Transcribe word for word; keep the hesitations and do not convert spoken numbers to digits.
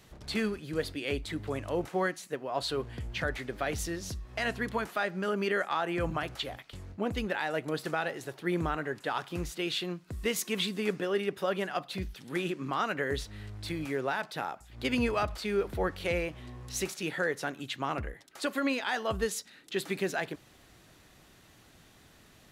two U S B A two point oh ports that will also charge your devices, and a three point five millimeter audio mic jack. One thing that I like most about it is the three monitor docking station. This gives you the ability to plug in up to three monitors to your laptop, giving you up to four K sixty hertz on each monitor. So for me, I love this just because I can